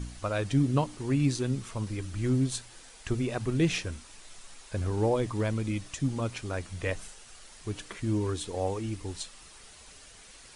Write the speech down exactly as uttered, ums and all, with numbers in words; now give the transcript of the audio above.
but I do not reason from the abuse to the abolition, an heroic remedy too much like death, which cures all evils.